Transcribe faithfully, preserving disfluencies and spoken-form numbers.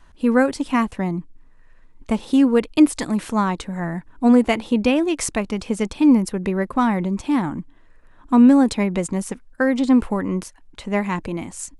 He wrote to Catherine that he would instantly fly to her, only that he daily expected his attendance would be required in town, on military business of urgent importance to their happiness.